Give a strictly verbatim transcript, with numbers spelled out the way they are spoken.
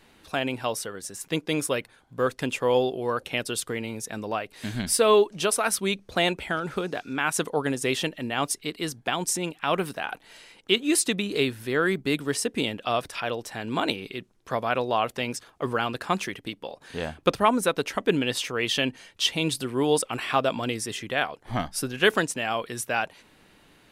planning health services. Think things like birth control or cancer screenings and the like. Mm-hmm. So just last week, Planned Parenthood, that massive organization, announced it is bouncing out of that. It used to be a very big recipient of Title ten money. It provided a lot of things around the country to people. Yeah. But the problem is that the Trump administration changed the rules on how that money is issued out. Huh. So the difference now is that